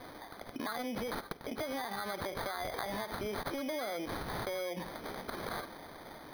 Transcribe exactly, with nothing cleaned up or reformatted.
I'm just, it doesn't matter how much I try, I have to do the, the